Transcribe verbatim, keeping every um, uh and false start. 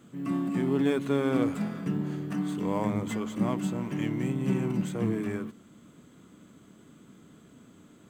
Его лето славно со Шнапсом и Минием Саверет.